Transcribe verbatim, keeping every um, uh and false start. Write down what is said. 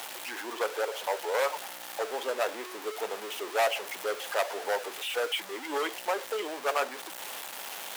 de juros até o final do ano. Alguns analistas, economistas acham que deve ficar por volta de sete vírgula cinco e oito, mas tem uns analistas